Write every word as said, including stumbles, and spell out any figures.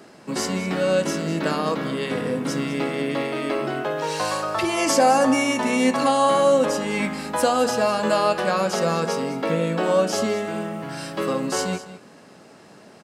用心而直到边境，披上你的头巾，走向那条小径，给我写封信。